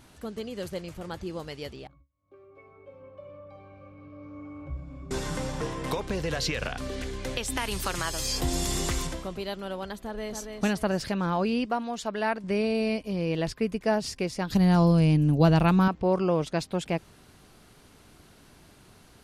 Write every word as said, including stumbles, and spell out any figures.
Contenidos del informativo Mediodía. COPE de la Sierra. Estar informado. Con Pilar Nuero, buenas tardes. Buenas tardes, Gemma. Hoy vamos a hablar de eh, las críticas que se han generado en Guadarrama por los gastos que ha